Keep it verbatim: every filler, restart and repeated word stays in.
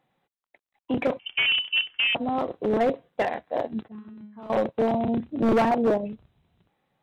一个什么 Leicester 的，然后跟 Rangers